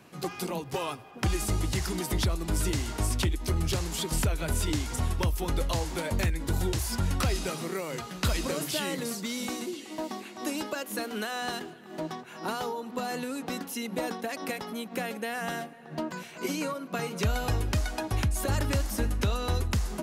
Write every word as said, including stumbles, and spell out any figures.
Доктор Албан, білесің бе екеуміздің жанымыз егіз. Келіп тұрмын жаным шық сағат сегіз. Мафонды алды, әніңді қос. Қайдағы рай, қайдағы жеңіс. Просто люби, ты пацана, а он полюбит тебя так, как никогда. И он пойдет, сорвет цветок